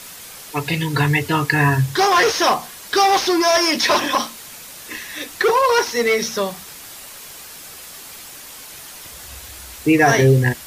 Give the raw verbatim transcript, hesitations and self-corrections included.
¿Por qué nunca me toca? ¿Cómo eso? ¿Cómo subió ahí el chorro? ¿Cómo hacen eso? Tírate una.